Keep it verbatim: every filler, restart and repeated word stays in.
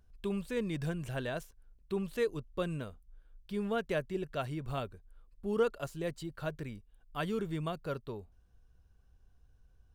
तुमचे निधन झाल्यास तुमचे उत्पन्न किंवा त्यातील काही भाग पूरक असल्याची खात्री आयुर्विमा करतो.